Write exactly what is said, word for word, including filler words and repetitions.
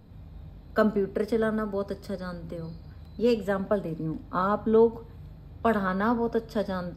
Computer चलाना बहुत अच्छा जानते हो, ये एग्जाम्पल दे रही हूँ। आप लोग पढ़ाना बहुत अच्छा जानते